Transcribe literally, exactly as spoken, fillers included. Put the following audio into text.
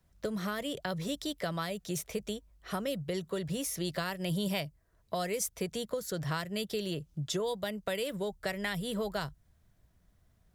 तुम्हारी अभी की कमाई की स्थिति हमें बिल्कुल भी स्वीकार नहीं है और इस स्थिति को सुधारने के लिए जो बन पड़े वो करना ही होगा।